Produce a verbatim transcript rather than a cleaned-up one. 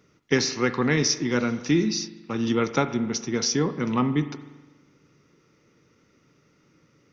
Es reconeix i garanteix la llibertat d'investigació en l'àmbit